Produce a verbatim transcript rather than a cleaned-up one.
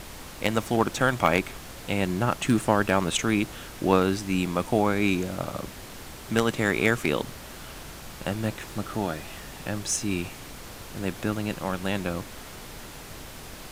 and the Florida Turnpike, and not too far down the street was the McCoy uh, Military Airfield. M C McCoy, M C, and they're building it in Orlando.